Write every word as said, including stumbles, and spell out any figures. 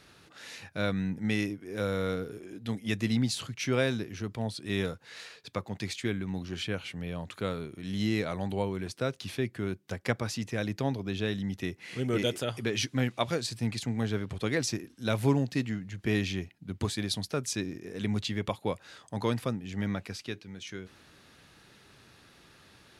Euh, mais euh, donc il y a des limites structurelles, je pense, et euh, c'est pas contextuel le mot que je cherche, mais en tout cas euh, lié à l'endroit où est le stade, qui fait que ta capacité à l'étendre déjà est limitée. Oui, mais au-delà de ça. Et ben, je, mais après, c'était une question que moi j'avais pour toi, Gaël, c'est la volonté du, du P S G de posséder son stade, c'est, elle est motivée par quoi? Encore une fois, je mets ma casquette, monsieur.